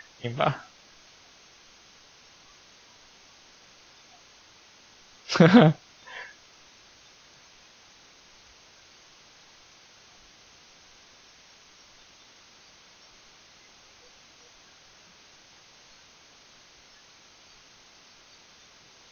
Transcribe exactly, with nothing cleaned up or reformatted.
明白。呵呵。